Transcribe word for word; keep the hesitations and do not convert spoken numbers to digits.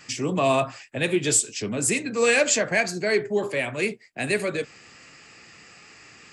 Truma, and if you just Truma, Zin, perhaps it's a very poor family, and therefore the